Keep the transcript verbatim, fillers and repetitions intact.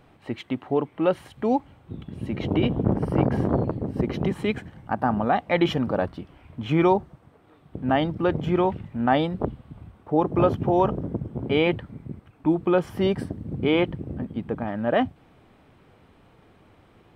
Sixty four plus two sixty six sixty six. आता आम्हाला addition करायची। Zero nine plus zero nine, four plus four eight, two plus six eight आणि इथं काय येणार आहे